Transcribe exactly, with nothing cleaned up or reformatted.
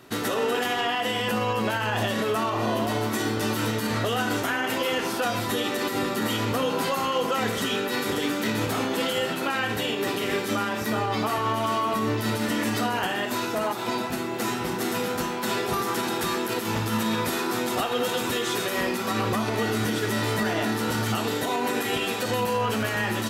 Going at it all night long. Well, I'm trying to get some sleep. These both walls are cheap. Lately, something is my name. Here's my song. Here's my song. I was a fisherman. My mama was a fisherman's friend. I was born beneath the borderman.